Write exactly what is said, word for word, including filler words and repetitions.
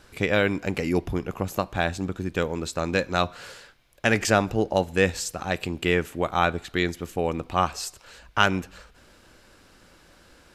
and, and get your point across to that person because they don't understand it. Now, an example of this that I can give where I've experienced before in the past, and